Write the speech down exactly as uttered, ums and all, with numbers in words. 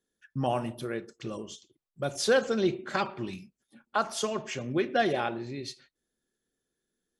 monitor it closely. But certainly coupling adsorption with dialysis